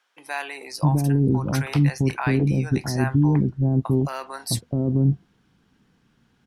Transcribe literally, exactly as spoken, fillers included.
Valley is often portrayed as the ideal example of urban